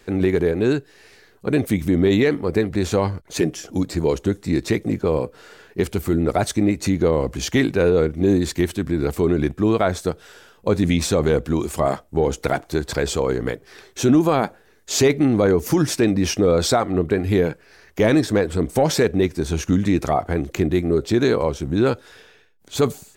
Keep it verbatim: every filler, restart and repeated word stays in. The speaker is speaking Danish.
Den ligger dernede, og den fik vi med hjem, og den blev så sendt ud til vores dygtige teknikere, efterfølgende retsgenetikere, og blev skilt ad, og nede i skæftet blev der fundet lidt blodrester, og det viste sig at være blod fra vores dræbte tres-årige mand. Så nu var sækken var jo fuldstændig snøret sammen om den her gerningsmand, som fortsat nægtede sig skyldig i drab. Han kendte ikke noget til det, og så videre. Så